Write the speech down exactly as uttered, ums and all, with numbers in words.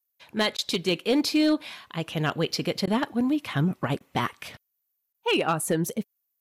Much to dig into. I cannot wait to get to that when we come right back. Hey, Awesomes. If